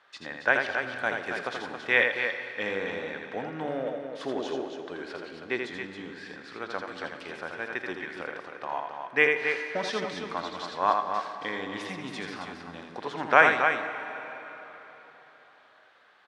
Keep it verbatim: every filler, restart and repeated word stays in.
だいひゃくにかい手塚賞にて、えー、煩悩僧正という作品で準入選、それがジャンプギアに掲載されてデビューされた方で、本春季に関しましては、えー、にせんにじゅうさんねん今年の第